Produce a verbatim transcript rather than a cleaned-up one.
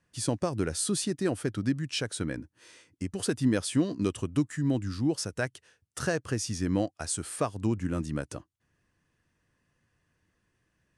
qui s'empare de la société en fait au début de chaque semaine. Et pour cette immersion, notre document du jour s'attaque très précisément à ce fardeau du lundi matin.